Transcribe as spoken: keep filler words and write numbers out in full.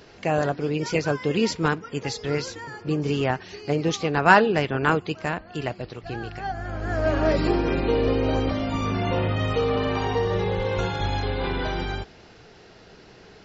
que de la província és el turisme i després vindria la indústria naval, l'aeronàutica i la petroquímica.